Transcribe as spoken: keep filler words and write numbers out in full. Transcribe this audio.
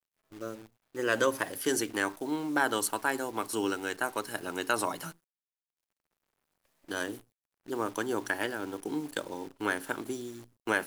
Vâng, nên là đâu phải phiên dịch nào cũng ba đầu sáu tay đâu, mặc dù là người ta có thể là người ta giỏi thật. Đấy, nhưng mà có nhiều cái là nó cũng, kiểu, ngoài phạm vi ngoài